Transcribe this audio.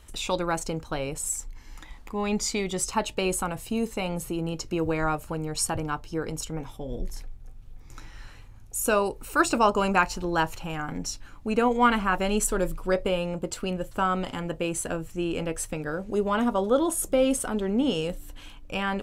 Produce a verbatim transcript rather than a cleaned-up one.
shoulder rest in place. Going to just touch base on a few things that you need to be aware of when you're setting up your instrument hold. So first of all, going back to the left hand, we don't want to have any sort of gripping between the thumb and the base of the index finger. We want to have a little space underneath, and